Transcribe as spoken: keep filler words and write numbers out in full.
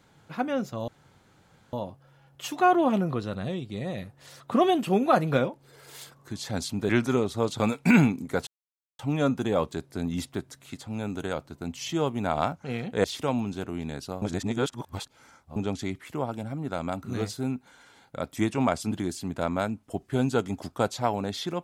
하면서 어, 추가로 하는 거잖아요, 이게. 그러면 좋은 거 아닌가요? 그렇지 않습니다. 예를 들어서 저는 그러니까 청년들의 어쨌든 이십 대 특히 청년들의 어쨌든 취업이나 네. 실업 문제로 인해서 정책이 필요하긴 합니다만 그것은 네. 뒤에 좀 말씀드리겠습니다만 보편적인 국가 차원의 실업